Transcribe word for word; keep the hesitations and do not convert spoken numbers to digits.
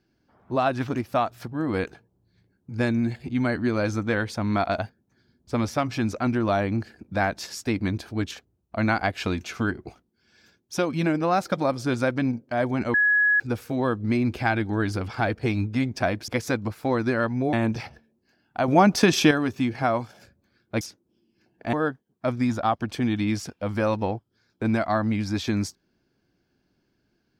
logically thought through it, then you might realize that there are some uh, some assumptions underlying that statement which are not actually true. So, you know, in the last couple episodes, I've been I went over the four main categories of high-paying gig types. Like I said before, there are more, and I want to share with you how, like, more of these opportunities available than there are musicians.